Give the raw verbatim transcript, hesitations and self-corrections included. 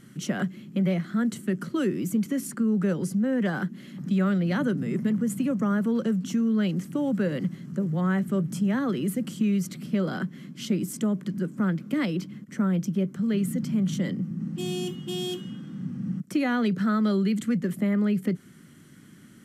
in their hunt for clues into the schoolgirl's murder. The only other movement was the arrival of Julene Thorburn, the wife of Tiali's accused killer. She stopped at the front gate, trying to get police attention. Tiali Palmer lived with the family for